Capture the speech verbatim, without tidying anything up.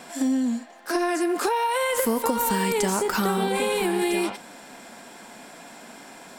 Vocal Fy dot com